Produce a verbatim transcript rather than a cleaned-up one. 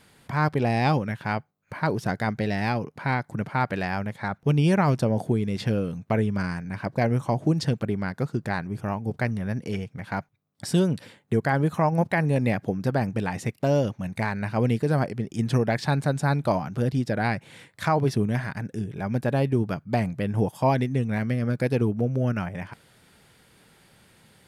ภาคไปแล้วนะครับภาคอุตสาหกรรมไปแล้วภาคคุณภาพไปแล้วนะครับวันนี้เราจะมาคุยในเชิงปริมาณนะครับการวิเคราะห์หุ้นเชิงปริมาณก็คือการวิเคราะห์งบการเงินนั่นเองนะครับซึ่งเดี๋ยวการวิเคราะห์งบการเงินเนี่ยผมจะแบ่งเป็นหลายเซกเตอร์เหมือนกันนะครับวันนี้ก็จะมาเป็น introduction สั้นๆก่อนเพื่อที่จะได้เข้าไปสู่เนื้อหาอันอื่นแล้วมันจะได้ดูแบบแบ่งเป็นหัวข้อนิดนึงนะไม่งั้นมันก็จะดูมั่วๆหน่อยนะครับ